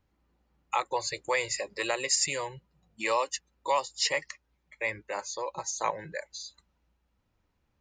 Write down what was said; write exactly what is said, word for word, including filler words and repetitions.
A consecuencia de la lesión, Josh Koscheck reemplazó a Saunders.